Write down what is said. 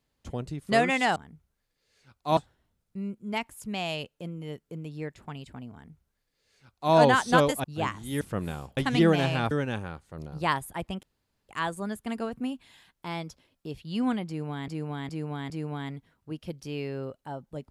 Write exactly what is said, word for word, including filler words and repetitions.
twenty-first? No, no, no. Oh. N- next May in the in the year twenty twenty-one. Oh, oh not, so not this, a yes. year from now. A Coming year and May. a half. year and a half from now. Yes, I think Aslan is going to go with me. And if you want to do one, do one, do one, do one, we could do a like